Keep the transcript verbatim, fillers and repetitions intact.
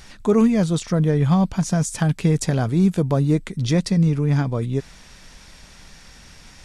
گروهی از استرالیایی‌ها پس از ترک تل‌آویو با یک جت نیروی هوایی